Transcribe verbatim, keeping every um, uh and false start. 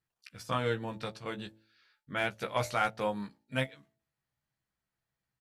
Ezt nagyon jól mondtad, hogy mert azt látom, ne,